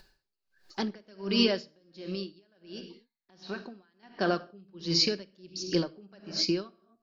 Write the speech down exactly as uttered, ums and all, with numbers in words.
En categories Benjamí i Aleví es recomana que la composició d'equips i la competició